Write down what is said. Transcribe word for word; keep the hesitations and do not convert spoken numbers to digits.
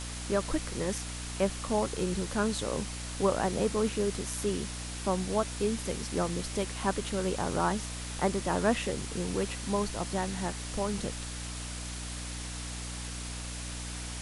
Your quickness, if called into counsel, will enable you to see from what instincts your mistakes habitually arise and the direction in which most of them have pointed.